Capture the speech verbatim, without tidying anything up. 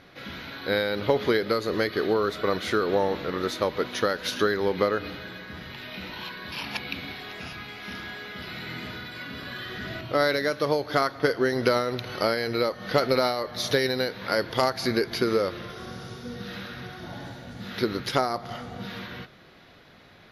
and hopefully it doesn't make it worse, but I'm sure it won't. It'll just help it track straight a little better. Alright, I got the whole cockpit ring done. I ended up cutting it out, staining it. I epoxied it to the to the top.